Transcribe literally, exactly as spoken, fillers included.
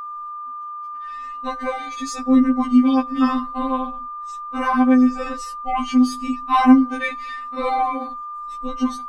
Také ještě se pojďme podívat na uh, zprávy ze společnosti A R M, tedy uh, společnost